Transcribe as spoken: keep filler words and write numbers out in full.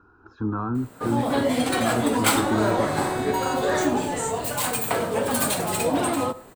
nationalen Filmfestspiele von der